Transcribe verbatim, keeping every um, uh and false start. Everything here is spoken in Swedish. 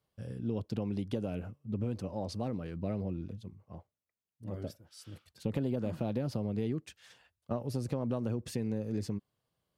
eh, låter dem ligga där. De behöver inte vara asvarma ju, bara de håller liksom, ja. Ja, just det. Snyggt. Så de kan ligga där färdiga, så har man det gjort. Ja, och sen så kan man blanda ihop sin liksom,